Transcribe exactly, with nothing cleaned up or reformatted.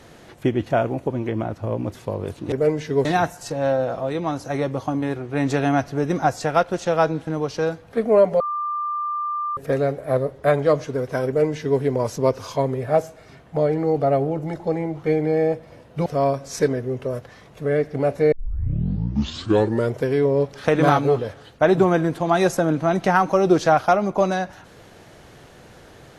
فیبر کربن خب این قیمت‌ها متفاوت میشه. میشه گفت یعنی از آیه مانس اگر بخوایم رنج قیمتی بدیم از چقدر تا چقدر میتونه باشه؟ فکر می‌کنم با فعلا انجام شده و تقریبا میشه گفت یه محاسبات خامی هست. ما اینو برآورد می‌کنیم بین دو تا سه میلیون تومان که به قیمت بسیار منطقی و خیلی ممنونه. ولی دو میلیون تومان یا سه میلیون تومانی که هم کار دوچرخه رو میکنه